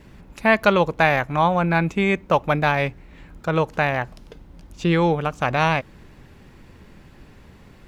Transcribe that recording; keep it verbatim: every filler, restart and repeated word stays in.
แค่กระโหลกแตกเนาะวันนั้นที่ตกบันไดกระโหลกแตกชิวรักษาได้